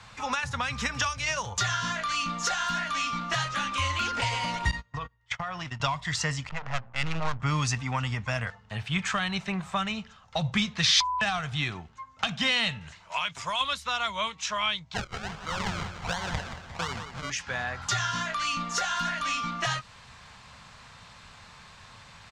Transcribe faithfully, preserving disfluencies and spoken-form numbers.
Evil mastermind Kim Jong-il. Charlie, Charlie, the drunk guinea pig. Look, Charlie, the doctor says you can't have any more booze if you want to get better. And if you try anything funny, I'll beat the shit out of you. Again. I promise that I won't try and get douchebag. Charlie, Charlie, the